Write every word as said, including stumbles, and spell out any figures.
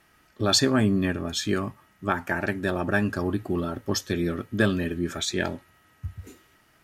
La seva innervació va a càrrec de la branca auricular posterior del nervi facial.